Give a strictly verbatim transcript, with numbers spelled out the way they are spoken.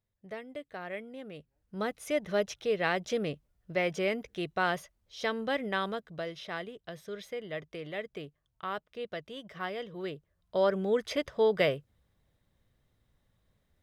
दंडकारण्य में, मत्स्यध्वज के राज्य में, वैजयंत के पास, शंबर नामक बलशाली असुर से लड़ते लड़ते, आपके पति घायल हुए, और मूर्छित हो गए।